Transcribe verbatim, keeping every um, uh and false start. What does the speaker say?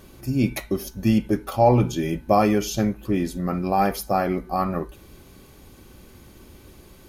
critique of deep ecology, biocentrism and lifestyle anarchy.